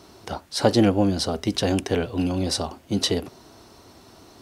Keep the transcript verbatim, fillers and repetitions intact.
사진을 보면서 D자 형태를 응용해서 인체에